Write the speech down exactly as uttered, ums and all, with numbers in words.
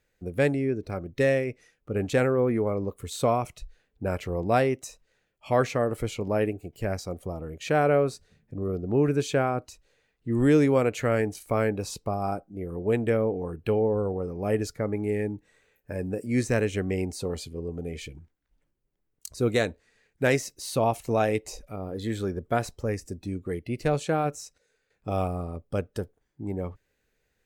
the venue, the time of day. But in general, you want to look for soft, natural light. Harsh artificial lighting can cast unflattering shadows and ruin the mood of the shot. You really want to try and find a spot near a window or a door where the light is coming in, and that, use that as your main source of illumination. So again, nice soft light uh, is usually the best place to do great detail shots. Uh, but, uh, you know,